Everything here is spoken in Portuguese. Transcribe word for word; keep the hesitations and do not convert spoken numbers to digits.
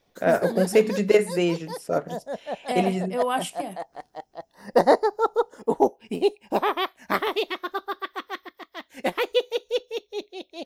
ah, o conceito de desejo de Sócrates. Ele É, diz eu acho que é.